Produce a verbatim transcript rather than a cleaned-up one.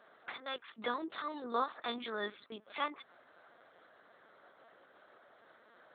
connects downtown Los Angeles with Santa